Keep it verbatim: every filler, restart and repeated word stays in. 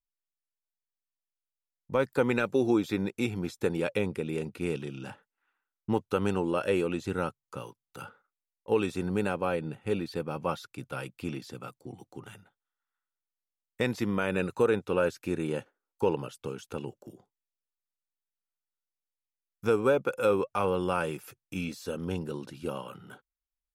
Vaikka minä puhuisin ihmisten ja enkelien kielillä, mutta minulla ei olisi rakkautta, olisin minä vain helisevä vaski tai kilisevä kulkunen. Ensimmäinen korintolaiskirje, kolmastoista luku. The web of our life is a mingled yarn.